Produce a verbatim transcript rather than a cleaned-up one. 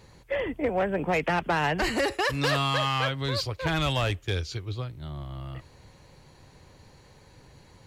It wasn't quite that bad. No, it was kind of like this. It was like, oh.